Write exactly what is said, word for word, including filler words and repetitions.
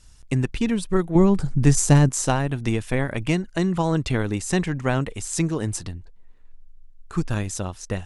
In the Petersburg world, this sad side of the affair again involuntarily centered round a single incident: Kutaisov's death.